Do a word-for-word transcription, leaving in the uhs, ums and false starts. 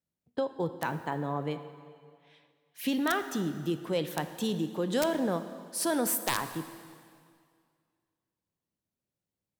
ottantanove. Filmati di quel fatidico giorno sono stati